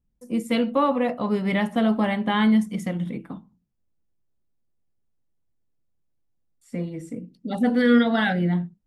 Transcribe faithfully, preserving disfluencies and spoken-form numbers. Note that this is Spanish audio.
y ser pobre o vivir hasta los cuarenta años y ser rico. Sí, sí. Vas a tener una buena vida.